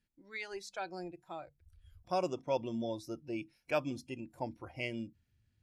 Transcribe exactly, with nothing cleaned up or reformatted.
really struggling to cope. Part of the problem was that the governments didn't comprehend